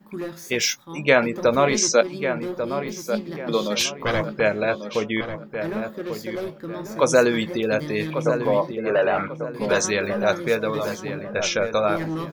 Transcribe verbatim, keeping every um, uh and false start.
És igen, itt a Narissa, igen, itt a Narissa tulajdonos karakter lett, hogy ő, hogy ő az előítéletét, az előítélelem vezérli, tehát például a vezérlítéssel találkozik.